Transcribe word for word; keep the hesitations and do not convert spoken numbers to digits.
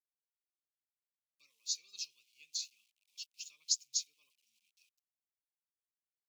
Però la seva desobediència els costà l'extinció de la comunitat.